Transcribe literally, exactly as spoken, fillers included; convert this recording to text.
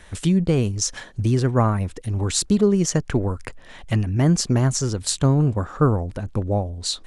a few days, these arrived and were speedily set to work, and immense masses of stone were hurled at the walls.